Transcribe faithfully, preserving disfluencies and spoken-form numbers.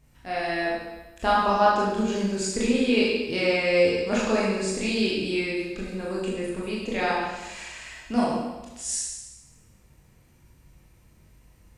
Е, Там багато дуже індустрії, е, важкої індустрії і відповідно викиди в повітря. Ну,